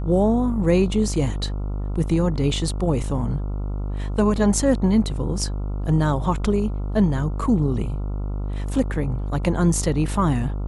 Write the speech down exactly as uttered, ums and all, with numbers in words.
War rages yet, with the audacious Boythorn, though at uncertain intervals, and now hotly and now coolly, flickering like an unsteady fire.